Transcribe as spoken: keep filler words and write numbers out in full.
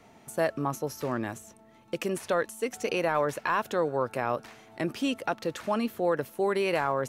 Set muscle soreness. It can start six to eight hours after a workout and peak up to twenty-four to forty-eight hours